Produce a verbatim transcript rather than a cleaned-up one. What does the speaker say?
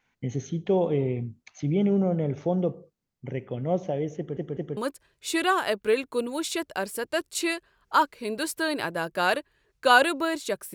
necesito, eh, si bien uno en el fondo reconoce a veces, pero, pero, pero, شُراہ اپریل کُنوُہ شیتھ ارستتھ چھِ اکھ ہندوستٲنی اداکار، کارٕبٲرۍ شخصیت